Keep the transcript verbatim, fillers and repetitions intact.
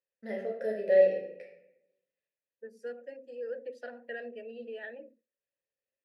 هيفكّر يضايقِك. بالضبط، أنتِ قُلتِ بصراحة كلام جميل يعني.